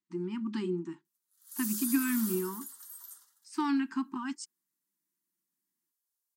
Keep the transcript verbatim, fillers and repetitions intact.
mi? Bu da indi. Tabii ki görmüyor. Sonra kapı aç.